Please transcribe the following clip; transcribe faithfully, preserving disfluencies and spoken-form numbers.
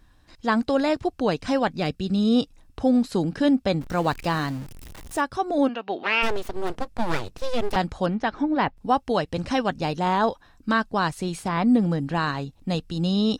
หลังตัวเลขผู้ป่วยไข้หวัดใหญ่ปีนี้พุ่งสูงขึ้นเป็นประวัติการจากข้อมูลระบุว่ามีจำนวนผู้ป่วยที่ยืนยันผลจากห้องแลบว่าป่วยเป็นไข้หวัดใหญ่แล้วมากกว่า สี่แสนหนึ่งหมื่น รายในปีนี้